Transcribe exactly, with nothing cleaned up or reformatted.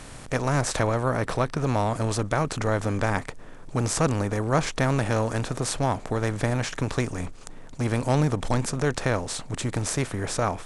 At last, however, I collected them all and was about to drive them back, when suddenly they rushed down the hill into the swamp, where they vanished completely, leaving only the points of their tails, which you can see for yourself.